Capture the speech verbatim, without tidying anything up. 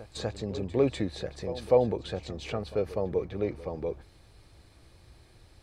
settings and Bluetooth settings, phone book settings, transfer phone book, delete phone book.